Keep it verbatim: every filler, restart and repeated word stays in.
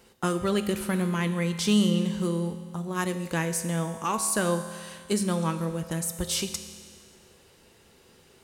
a really good friend of mine, Ray Jean, who a lot of you guys know, also is no longer with us, but she